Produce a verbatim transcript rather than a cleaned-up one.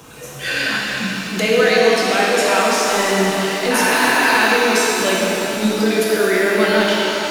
They were able to buy this house, and instead of having this like lucrative career and whatnot,